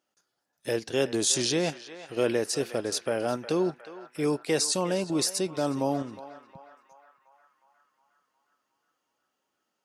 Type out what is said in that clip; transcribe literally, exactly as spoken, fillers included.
Elle traite de sujets relatifs à l'espéranto et aux questions linguistiques dans le monde.